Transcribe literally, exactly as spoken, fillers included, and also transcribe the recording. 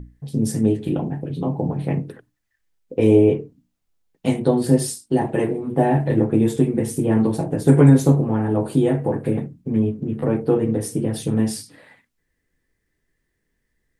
quince mil kilómetros, ¿no? Como ejemplo. Eh, entonces, la pregunta, eh, lo que yo estoy investigando, o sea, te estoy poniendo esto como analogía porque mi, mi proyecto de investigación es